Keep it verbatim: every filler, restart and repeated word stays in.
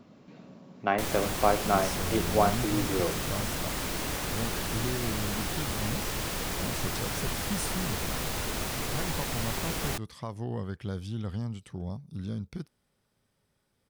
nine seven five nine eight one three zero. Il est écrit vraiment. Cette, cette fissure, même quand on n'a pas fait de travaux avec la ville, rien du tout. Hein. Il y a une petite